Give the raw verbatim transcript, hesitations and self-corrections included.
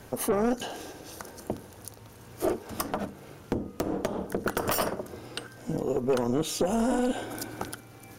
the front. A little bit on this side.